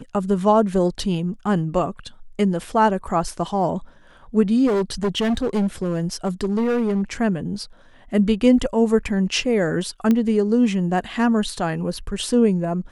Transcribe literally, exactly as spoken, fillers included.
of the vaudeville team, unbooked, in the flat across the hall, would yield to the gentle influence of delirium tremens and begin to overturn chairs under the illusion that Hammerstein was pursuing them